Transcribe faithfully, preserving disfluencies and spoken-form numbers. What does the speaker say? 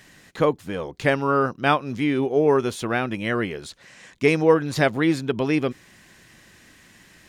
Cokeville, Kemmerer, Mountain View, or the surrounding areas. Game wardens have reason to believe a